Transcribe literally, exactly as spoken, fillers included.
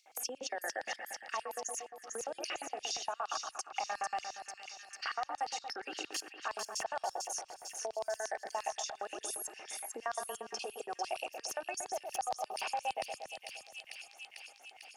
procedure, I was really kind of shocked at how much grief I felt for that choice now being taken away. For some reason it felt okay.